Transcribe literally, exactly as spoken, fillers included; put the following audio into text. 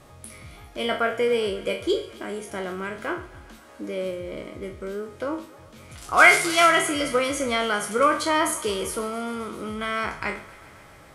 En la parte de, de aquí, ahí está la marca de, del producto. Ahora sí, ahora sí les voy a enseñar las brochas, que son una